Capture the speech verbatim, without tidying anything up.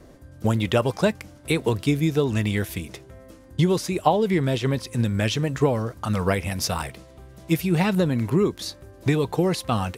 When you double-click, it will give you the linear feet. You will see all of your measurements in the measurement drawer on the right-hand side. If you have them in groups, they will correspond